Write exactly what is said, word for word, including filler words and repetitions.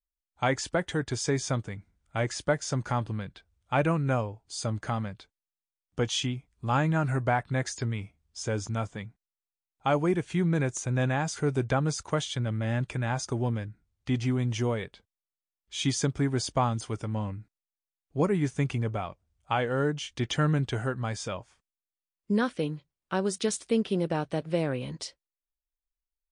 I expect her to say something, I expect some compliment, I don't know, some comment. But she, lying on her back next to me, says nothing. I wait a few minutes and then ask her the dumbest question a man can ask a woman: did you enjoy it? She simply responds with a moan. What are you thinking about? I urge, determined to hurt myself. Nothing, I was just thinking about that variant.